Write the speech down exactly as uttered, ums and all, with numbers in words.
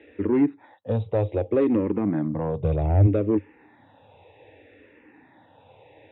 Ruiz estas la plej norda membro de la Anda vulkano.